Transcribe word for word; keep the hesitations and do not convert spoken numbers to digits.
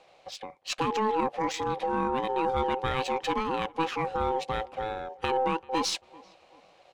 Schedule your personal tour with a new home advisor today at Bushel Homes dot com and make this